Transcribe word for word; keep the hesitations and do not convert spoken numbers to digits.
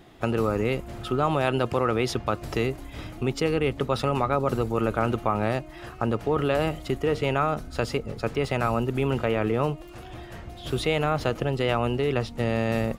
வந்துடுவார். சுதாமா இறந்தப்போரோட வயசு பத்து. மிச்சம் இருக்கிற எட்டு பசங்களும் மகாபாரத போரில் கலந்துப்பாங்க. அந்த போரில் சித்திரசேனா சசி சத்யசேனா வந்து பீமன் கையாலையும், சுசேனா சத்ரஞ்சயா வந்து லஸ்